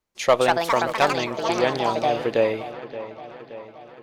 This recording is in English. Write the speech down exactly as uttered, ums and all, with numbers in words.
Traveling from Kunming to Yuanyang every day.